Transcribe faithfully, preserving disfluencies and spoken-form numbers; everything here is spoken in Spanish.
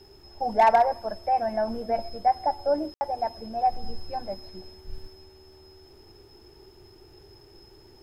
Jugaba de portero en la Universidad Católica de la Primera División de Chile.